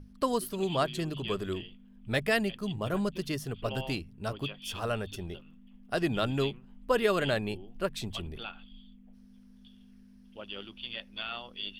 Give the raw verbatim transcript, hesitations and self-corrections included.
కొత్త వస్తువు మార్చేందుకు బదులు మెకానిక్ మరమ్మతు చేసిన పద్ధతి నాకు చాలా నచ్చింది. అది నన్ను, పర్యావరణాన్ని రక్షించింది.